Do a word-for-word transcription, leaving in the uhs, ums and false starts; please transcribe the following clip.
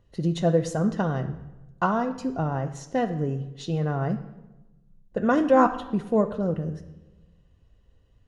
To each other some time, eye to eye, steadily, she and I, but mine dropped before Clodagh's.